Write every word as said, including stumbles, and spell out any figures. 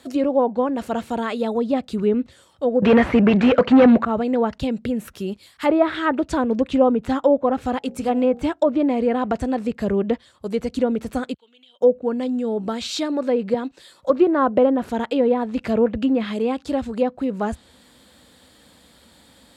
Uthie rugongo na barabara ya Waiyaki uguthie na C B D ukinye mukawa-ini wa Kempinski haria handu ta nuthu kilomita ukora bara itiganite uthie na ria rabata na Thika Road uthiete kilomita ta ikumi ukuona nyumba cia Muthaiga uthie na mbere na bara iyo ya Thika Road nginya haria kirabu gia Quivers